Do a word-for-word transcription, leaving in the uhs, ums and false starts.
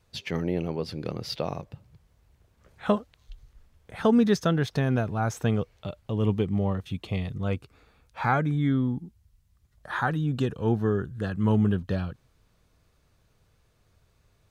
this journey and I wasn't going to stop. Help, help me just understand that last thing a, a little bit more if you can. Like, how do you, how do you get over that moment of doubt?